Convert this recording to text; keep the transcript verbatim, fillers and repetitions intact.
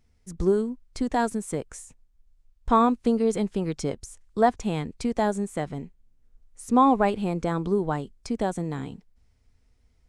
Blue, two thousand six. Palm, fingers and fingertips, left hand, two thousand seven. Small right hand down blue white, two thousand nine.